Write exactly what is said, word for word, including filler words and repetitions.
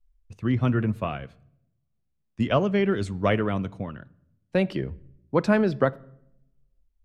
three hundred five. The elevator is right around the corner. Thank you. What time is breakfast?